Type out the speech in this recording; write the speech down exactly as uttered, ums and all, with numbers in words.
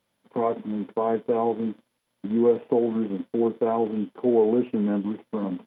approximately five thousand U S soldiers and four thousand coalition members from